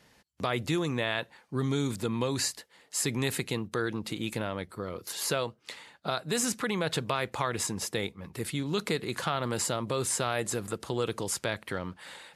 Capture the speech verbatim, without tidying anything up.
by doing that, remove the most significant burden to economic growth. So uh, this is pretty much a bipartisan statement. If you look at economists on both sides of the political spectrum,